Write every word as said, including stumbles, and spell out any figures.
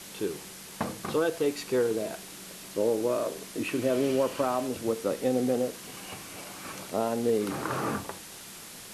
too. So that takes care of that. So uh, you shouldn't have any more problems with the in a minute on the